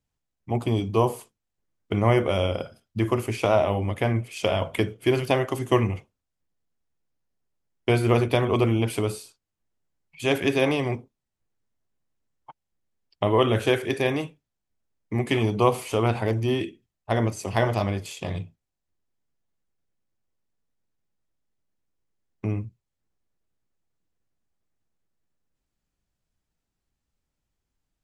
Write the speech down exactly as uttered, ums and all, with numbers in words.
ممكن يتضاف ان هو يبقى ديكور في الشقه او مكان في الشقه او كده. في ناس بتعمل كوفي كورنر، في ناس دلوقتي بتعمل اوضه لللبس بس. شايف ايه تاني ممكن؟ ما بقول لك شايف ايه تاني ممكن يضاف شبه الحاجات دي، حاجه ما تس- حاجه ما اتعملتش يعني. مم.